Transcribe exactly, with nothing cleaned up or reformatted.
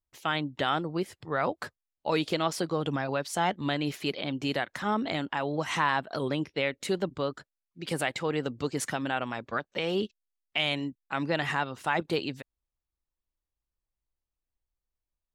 find Done with Brooke, or you can also go to my website, money fit m d dot com, and I will have a link there to the book because I told you the book is coming out on my birthday, and I'm going to have a five-day event